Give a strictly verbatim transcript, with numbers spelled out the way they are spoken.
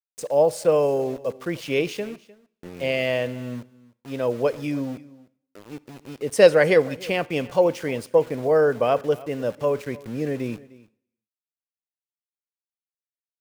it's also appreciation and, you know, what you, it says right here, we champion poetry and spoken word by uplifting the poetry community.